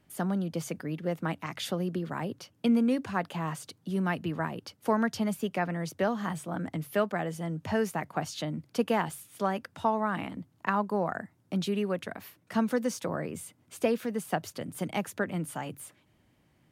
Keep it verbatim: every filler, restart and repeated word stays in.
someone you disagreed with might actually be right? In the new podcast, You Might Be Right, former Tennessee Governors Bill Haslam and Phil Bredesen pose that question to guests like Paul Ryan, Al Gore, and Judy Woodruff. Come for the stories, stay for the substance and expert insights.